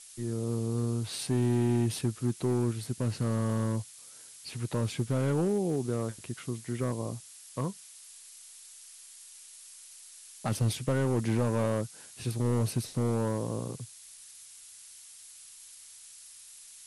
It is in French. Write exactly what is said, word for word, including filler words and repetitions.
Et euh, c'est c'est plutôt, je sais pas, c'est un c'est plutôt un super-héros ou bien quelque chose du genre, euh, hein? Ah, c'est un super-héros du genre, euh, c'est son c'est son euh,